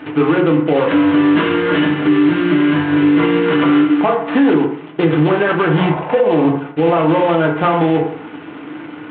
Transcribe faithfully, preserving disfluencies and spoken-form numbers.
the rhythm for it. Part two is whenever he's singing, will I roll in a tumble